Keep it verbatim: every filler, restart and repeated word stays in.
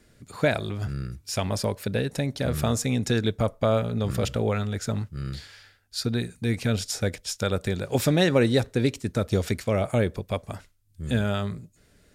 själv. Mm. Samma sak för dig, tänker jag. Mm. Fanns ingen tydlig pappa de mm. första åren liksom. Mm. Så det, det kanske säkert ställa till det. Och för mig var det jätteviktigt att jag fick vara arg på pappa. Mm. Uh,